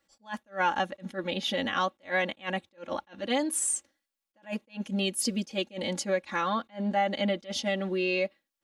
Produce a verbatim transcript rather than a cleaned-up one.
plethora of information out there and anecdotal evidence that I think needs to be taken into account. And then in addition, we